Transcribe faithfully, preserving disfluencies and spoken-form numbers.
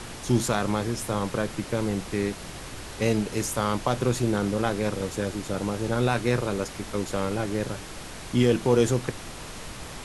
sus armas estaban prácticamente, en, estaban patrocinando la guerra, o sea, sus armas eran la guerra, las que causaban la guerra, y él por eso